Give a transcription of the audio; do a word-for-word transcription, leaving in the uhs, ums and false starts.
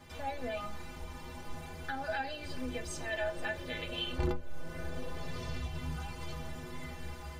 Driving. I'll, I'll usually give shoutouts after the game.